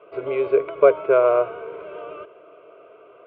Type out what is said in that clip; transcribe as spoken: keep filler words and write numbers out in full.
The music, but uh,